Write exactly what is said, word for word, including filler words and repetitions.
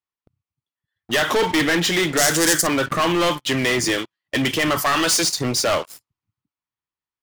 Jacob eventually graduated from the Krumlov Gymnasium and became a pharmacist himself.